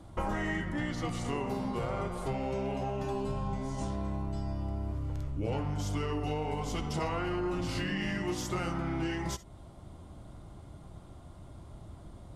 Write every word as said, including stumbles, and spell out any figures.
Every piece of stone that falls. Once there was a time when she was standing